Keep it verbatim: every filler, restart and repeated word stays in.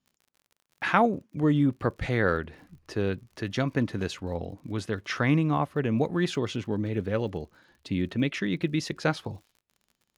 how were you prepared to to jump into this role? Was there training offered, and what resources were made available to you to make sure you could be successful?